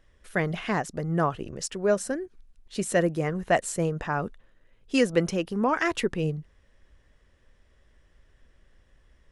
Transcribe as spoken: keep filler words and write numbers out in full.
"Friend has been naughty, Mister Wilson," she said again with that same pout. "He has been taking more atropine."